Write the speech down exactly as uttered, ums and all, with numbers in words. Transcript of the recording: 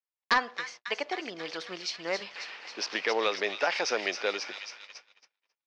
Antes de que termine el dos mil diecinueve. Explicamos las ventajas ambientales que